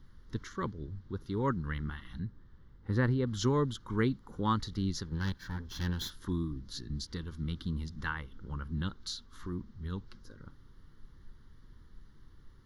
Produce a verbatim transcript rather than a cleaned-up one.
The trouble with the ordinary man is that he absorbs great quantities of nitrogenous foods instead of making his diet one of nuts, fruit, milk, et cetera.